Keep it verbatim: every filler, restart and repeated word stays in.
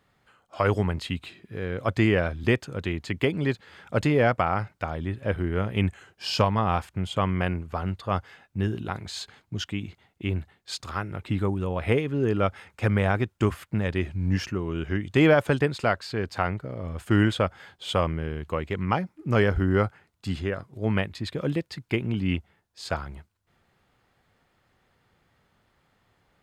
højromantik, og det er let, og det er tilgængeligt, og det er bare dejligt at høre en sommeraften, som man vandrer ned langs måske en strand og kigger ud over havet, eller kan mærke duften af det nyslåede hø. Det er i hvert fald den slags tanker og følelser, som går igennem mig, når jeg hører de her romantiske og let tilgængelige sange.